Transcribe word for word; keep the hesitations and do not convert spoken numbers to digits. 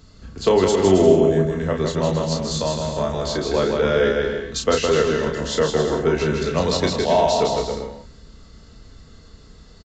It's always cool when you, when you have those moments in the song and finally see the light of day, especially after going through several revisions and almost gets lost of them.